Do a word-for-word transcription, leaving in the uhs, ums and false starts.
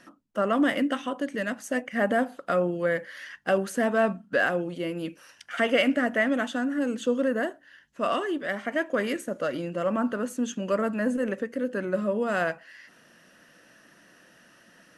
طالما انت حاطط لنفسك هدف او او سبب او يعني حاجة انت هتعمل عشانها الشغل ده، فاه يبقى حاجة كويسة. طيب يعني طالما انت بس مش مجرد نازل لفكرة اللي هو